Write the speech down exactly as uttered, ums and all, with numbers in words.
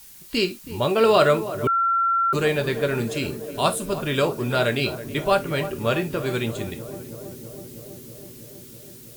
మంగళవారం గురైన దగ్గర నుంచి ఆసుపత్రిలో ఉన్నారని డిపార్ట్మెంట్ మరింత వివరించింది.